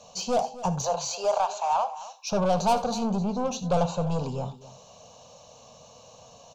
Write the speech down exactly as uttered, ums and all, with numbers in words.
exercia Rafael sobre els altres individus de la família.